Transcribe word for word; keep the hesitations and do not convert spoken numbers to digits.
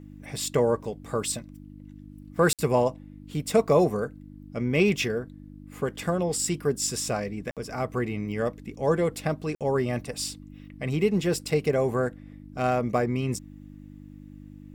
historical person. First of all, he took over a major fraternal secret society that was operating in Europe, the Ordo Templi Orientis. And he didn't just take it over um, by means